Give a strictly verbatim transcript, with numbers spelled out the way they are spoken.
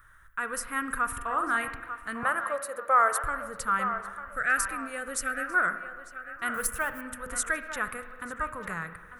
I was handcuffed all night and medical to the bars part of the time for asking the others how they were, and was threatened with a straitjacket and a buckle gag.